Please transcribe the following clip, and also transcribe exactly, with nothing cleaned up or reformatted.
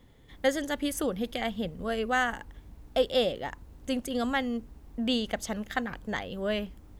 แล้วฉันจะพิสูจน์ให้แกเห็นเว้ยว่าไอเอกอะจริงๆแล้วมันดีกับฉันขนาดไหนเว้ย